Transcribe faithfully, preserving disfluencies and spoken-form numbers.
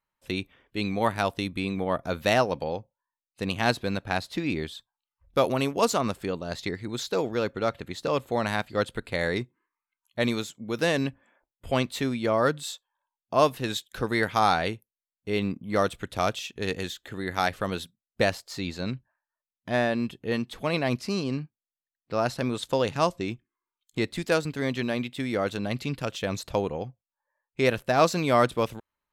being more healthy, being more available than he has been the past two years. But when he was on the field last year, he was still really productive. He still had four and a half yards per carry, and he was within zero point two yards of his career high in yards per touch, his career high from his best season. And in twenty nineteen, the last time he was fully healthy, he had two thousand three hundred ninety-two yards and nineteen touchdowns total. He had one thousand yards both